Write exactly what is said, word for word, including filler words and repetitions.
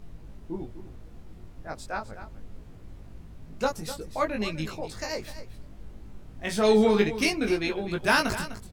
Oeh. Ja, het staat er. Dat is de ordening die God geeft. En zo horen de kinderen weer onderdanig te